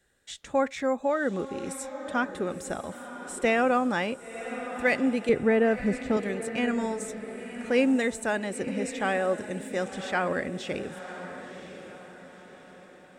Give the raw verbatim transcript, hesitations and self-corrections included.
torture horror movies, talk to himself, stay out all night, threaten to get rid of his children's animals, claim their son isn't his child, and fail to shower and shave.